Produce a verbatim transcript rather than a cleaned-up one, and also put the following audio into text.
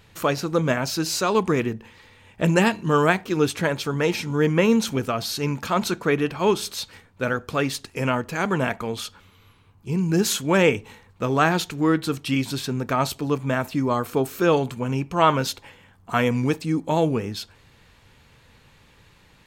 sacrifice of the Mass is celebrated, and that miraculous transformation remains with us in consecrated hosts that are placed in our tabernacles. In this way, the last words of Jesus in the Gospel of Matthew are fulfilled when he promised, "I am with you always